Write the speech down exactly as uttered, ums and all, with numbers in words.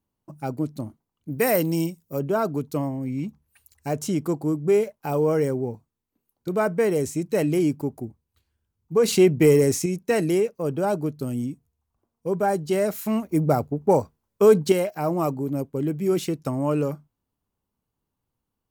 àgùntàn. Bẹ́ẹ̀ ni ọ̀dọ́ àgùntàn yìí àti ìkookò gbé àwọ̀ rẹ̀ wọ̀ tó bá bẹ̀rẹ̀ sí tẹ̀lé ìkookò. Bó ṣe bẹ̀rẹ̀ sí tẹ̀lé ọ̀dọ́ àgùntàn yìí, ó bá jẹ́ fún ìgbà púpọ̀. Ó jẹ àwọn àgùntàn pẹ̀lú bí ó ṣe tàn wọ́n lọ.